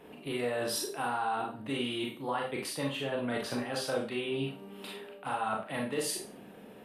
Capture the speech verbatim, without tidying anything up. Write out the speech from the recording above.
is uh, the life extension makes an S O D, uh, and this